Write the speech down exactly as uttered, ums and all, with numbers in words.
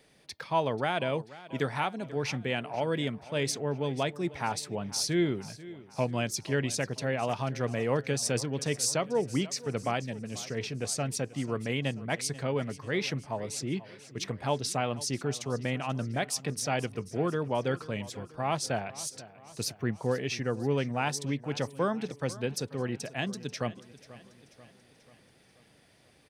Colorado either have an abortion ban already in place or will likely pass one soon. Homeland Security Secretary Alejandro Mayorkas says it will take several weeks for the Biden administration to sunset the Remain in Mexico immigration policy, which compelled asylum seekers to remain on the Mexican side of the border while their claims were processed. The Supreme Court issued a ruling last week which affirmed the president's authority to end the Trump